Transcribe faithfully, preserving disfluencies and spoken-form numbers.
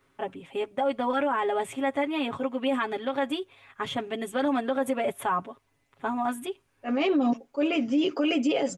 عربي، فيبدأوا يدوروا على وسيلة تانية يخرجوا بيها عن اللغة دي، عشان بالنسبة لهم اللغة دي بقت صعبة. فاهمة قصدي؟ تمام، ما هو كل دي كل دي